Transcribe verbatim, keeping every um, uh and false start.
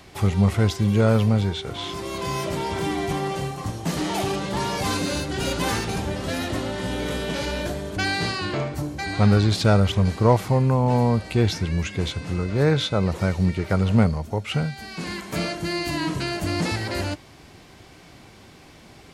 μορφές στην jazz μαζί σας. Φανταζής Τσάρα στο μικρόφωνο και στις μουσικές επιλογές, αλλά θα έχουμε και καλεσμένο απόψε.